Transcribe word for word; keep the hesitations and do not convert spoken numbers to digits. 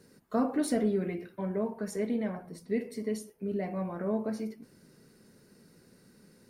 Kaupluse riiulid on lookas erinevatest vürtsidest, millega oma roogasid